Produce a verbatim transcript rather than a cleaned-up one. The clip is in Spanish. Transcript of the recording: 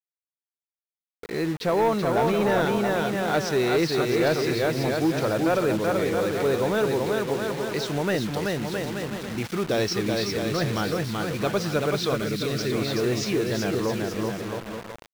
El chabón, el chabón la mina, la mina, mina hace, hace eso que hace, hace un pucho a la tarde porque después de comer, porque, porque es su momento, momento, momento. Disfruta de ese vicio, no es malo, no es malo. Y capaz esa persona que tiene ese vicio decide tenerlo,